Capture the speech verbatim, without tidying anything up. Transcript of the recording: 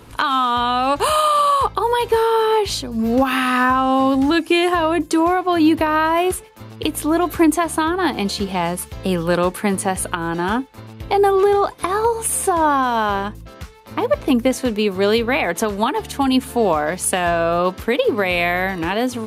Oh, oh my gosh. Wow, look at how adorable, you guys. It's little Princess Anna, and she has a little Princess Anna and a little Elsa. I would think this would be really rare. It's a one of twenty-four, so pretty rare, not as